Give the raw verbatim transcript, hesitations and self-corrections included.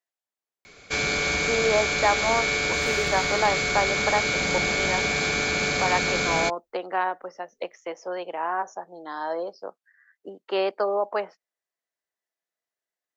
Si estamos utilizando la air fryer para hacer comida, para que no tenga pues as- exceso de grasas ni nada de eso, y que todo pues